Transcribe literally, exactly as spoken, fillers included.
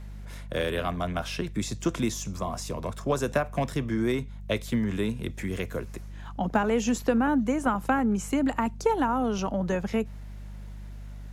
Euh, les rendements de marché, puis c'est toutes les subventions. Donc, trois étapes, contribuer, accumuler et puis récolter. On parlait justement des enfants admissibles. À quel âge on devrait